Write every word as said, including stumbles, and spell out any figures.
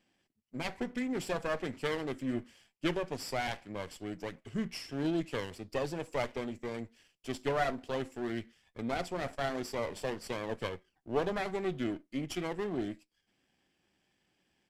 Matt, quit beating yourself up and caring if you give up a sack next week. Like, who truly cares? It doesn't affect anything. Just go out and play free. And that's when I finally started saying, okay, what am I going to do each and every week